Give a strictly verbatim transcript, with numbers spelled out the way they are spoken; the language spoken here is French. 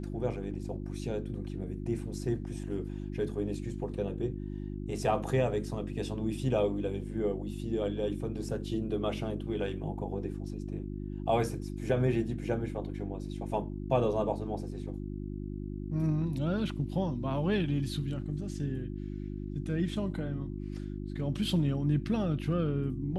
trop ouvert, j'avais des sortes de poussière et tout, donc il m'avait défoncé, plus le, j'avais trouvé une excuse pour le canapé. Et c'est après, avec son application de Wi-Fi, là où il avait vu euh, Wi-Fi, euh, l'iPhone de Satine, de machin et tout, et là il m'a encore redéfoncé. C'était... Ah ouais, c'est, plus jamais, j'ai dit plus jamais je fais un truc chez moi, c'est sûr. Enfin, pas dans un appartement, ça c'est sûr. Mmh, ouais, je comprends. Bah en vrai, les, les souvenirs comme ça, c'est, c'est terrifiant quand même. Parce qu'en plus, on est, on est plein, tu vois. Euh, moi,